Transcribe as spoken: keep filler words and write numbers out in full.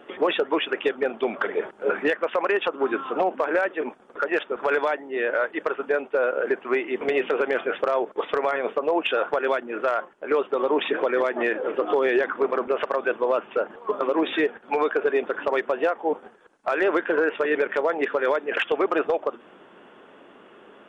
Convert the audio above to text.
Вось адбыўся такі абмен думкамі. Як насамрэч адбудзецца, ну паглядзім, конечно, хваляванне і прэзідэнта Літвы, і міністра замежных спраў успрымаем станоўча, хваляванне за лёс Беларусі, хваляванне за тое, як выбары насапраўды адбывацца у Беларусі. Мы выказалі ім таксама і падзяку, але выказалі свае меркаванні і хваляванні, што выбары зноўку